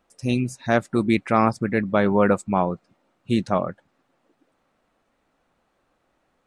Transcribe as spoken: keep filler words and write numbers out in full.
Things have to be transmitted by word of mouth, he thought.